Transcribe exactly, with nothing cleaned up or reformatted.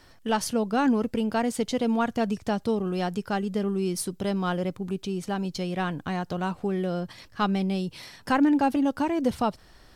la sloganuri prin care se cere moartea dictatorului, adică a liderului suprem al Republicii Islamice Iran, Ayatollahul Khamenei. Carmen Gavrilă, care e de fapt